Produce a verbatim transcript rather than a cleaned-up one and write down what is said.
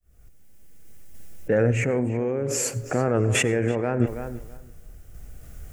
The Last of Us, cara, não cheguei a jogar não.